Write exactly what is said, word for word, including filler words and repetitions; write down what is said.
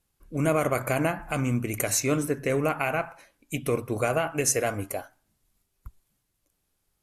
Una barbacana amb imbricacions de teula àrab i tortugada de ceràmica.